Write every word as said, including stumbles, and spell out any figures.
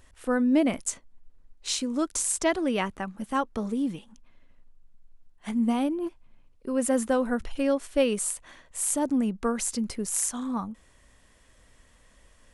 For a minute, she looked steadily at them without believing. And then it was as though her pale face suddenly burst into song.